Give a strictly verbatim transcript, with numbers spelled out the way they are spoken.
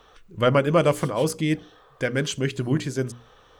weil man immer davon ausgeht, der Mensch möchte multisensorisch